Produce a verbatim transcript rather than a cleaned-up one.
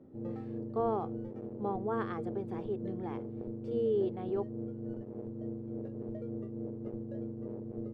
ก็มองว่าอาจจะเป็นสาเหตุหนึ่งแหละที่นายก